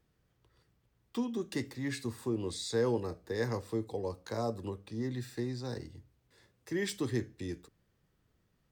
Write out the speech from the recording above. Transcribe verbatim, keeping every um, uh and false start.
Tudo que Cristo foi no céu, na terra, foi colocado no que ele fez aí. Cristo, repito,